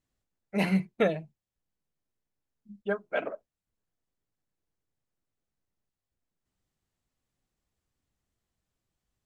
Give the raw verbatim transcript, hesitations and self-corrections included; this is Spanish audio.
Qué perro.